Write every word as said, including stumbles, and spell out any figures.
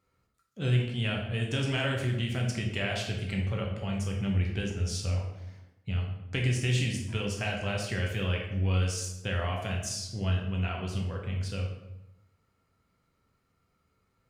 I think, yeah, it doesn't matter if your defense get gashed if you can put up points like nobody's business. So, you know, biggest issues the Bills had last year, I feel like, was their offense when when that wasn't working. So